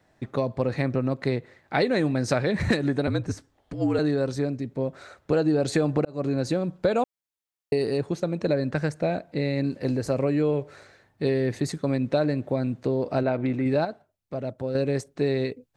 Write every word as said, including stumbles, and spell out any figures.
Y co- por ejemplo, ¿no? Que ahí no hay un mensaje, literalmente es pura diversión, tipo, pura diversión, pura coordinación, pero eh, justamente la ventaja está en el desarrollo eh, físico-mental en cuanto a la habilidad para poder este,